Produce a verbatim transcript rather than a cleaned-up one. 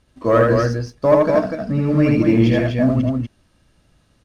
cordas toca em uma igreja onde